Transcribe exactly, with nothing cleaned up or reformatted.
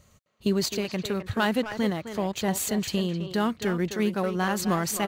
He was taken to a private clinic for tests and team Doctor Rodrigo Lasmar said